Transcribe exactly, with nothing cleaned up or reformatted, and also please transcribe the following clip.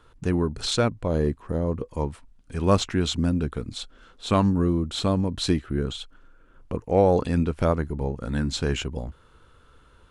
They were beset by a crowd of illustrious mendicants, some rude, some obsequious, but all indefatigable and insatiable.